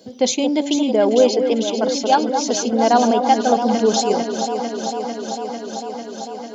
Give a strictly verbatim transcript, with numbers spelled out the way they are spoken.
puntuació indefinida o és a temps parcial, s'assignarà la meitat de la puntuació.